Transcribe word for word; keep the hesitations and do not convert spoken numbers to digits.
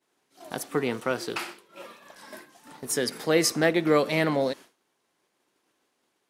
That's pretty impressive. It says place Mega Grow animal